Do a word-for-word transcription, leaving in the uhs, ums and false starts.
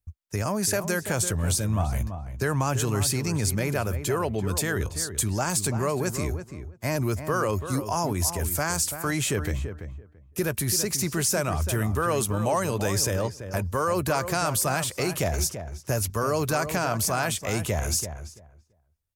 They always have their customers in mind. Their modular seating is made out of durable materials to last and grow with you. And with Burrow, you always get fast, free shipping. Get up to sixty percent off during Burrow's Memorial Day sale at burrow.com slash ACAST. That's burrow.com slash ACAST.